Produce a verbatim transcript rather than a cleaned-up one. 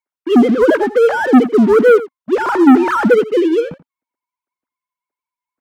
இந்த நூலகத்தை ஆரம்பிக்கும் போது யாரும் ஆதரிக்கலையே.